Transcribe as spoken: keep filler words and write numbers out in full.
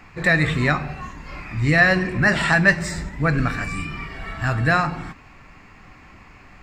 التاريخية ديال ملحمة واد المخازي هكذا